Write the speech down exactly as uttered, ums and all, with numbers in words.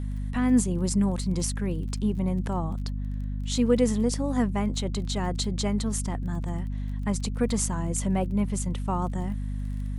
Pansy was not indiscreet, even in thought. She would as little have ventured to judge her gentle stepmother as to criticize her magnificent father.